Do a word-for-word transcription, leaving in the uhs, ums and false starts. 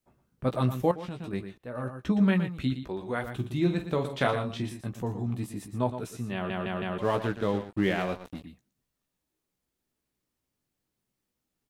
But unfortunately, there are too many people who have to deal with those challenges and for whom this is not a scenario, rather though reality.